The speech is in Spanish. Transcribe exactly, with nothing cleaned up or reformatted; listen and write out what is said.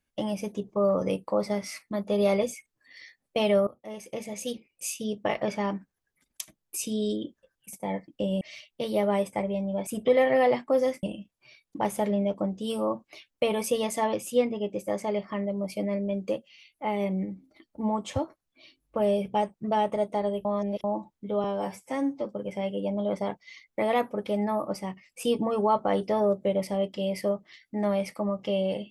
en ese tipo de cosas materiales, pero es, es así, sí, pa- o sea, sí estar, eh, ella va a estar bien y va. Si tú le regalas cosas, eh, va a estar linda contigo, pero si ella sabe, siente que te estás alejando emocionalmente em, mucho, pues va, va a tratar de que no lo hagas tanto porque sabe que ya no le vas a regalar, porque no, o sea, sí, muy guapa y todo, pero sabe que eso no es como que